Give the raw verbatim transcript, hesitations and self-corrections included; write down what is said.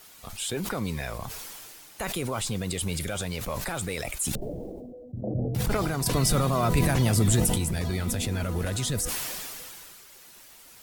Szybko minęło. Takie właśnie będziesz mieć wrażenie po każdej lekcji. Program sponsorowała piekarnia Zubrzyckiej, znajdująca się na rogu Radziszewskiego.